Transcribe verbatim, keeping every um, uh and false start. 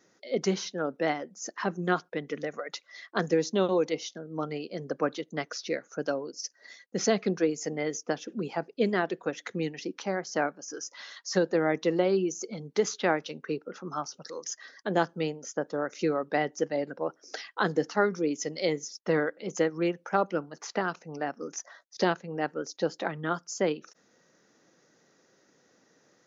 additional beds have not been delivered, and there's no additional money in the budget next year for those. The second reason is that we have inadequate community care services, so there are delays in discharging people from hospitals, and that means that there are fewer beds available. And the third reason is there is a real problem with staffing levels. Staffing levels just are not safe.